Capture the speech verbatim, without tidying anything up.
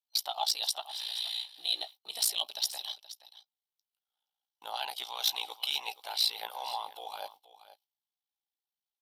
tästä asiasta, niin mitä silloin pitäisi tehdä? No ainakin voisi niinku kiinnittää siihen omaan puheen